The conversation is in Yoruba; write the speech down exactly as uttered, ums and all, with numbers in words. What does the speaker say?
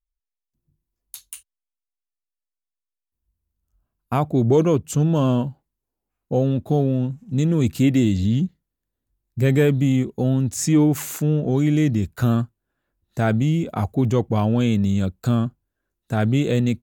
A kò gbọdọ̀ túmọ̀ ohunkóhun nínú ìkéde yìí gẹ́gẹ́ bí ohun tí ó fún orílẹ̀-èdè kan tàbí àkójọpọ̀ àwọn ènìyàn kan tàbí ẹnikẹ́ni